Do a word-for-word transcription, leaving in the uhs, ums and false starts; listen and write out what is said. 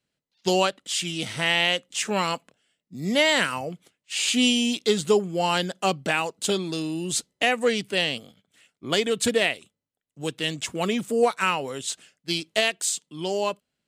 thought she had Trump. Now she is the one about to lose everything. Later today, within twenty-four hours, the ex-law